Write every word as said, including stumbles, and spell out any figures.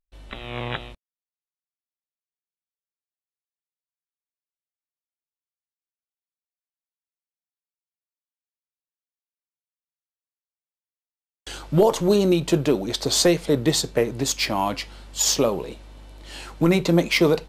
What we need to do is to safely dissipate this charge slowly. We need to make sure that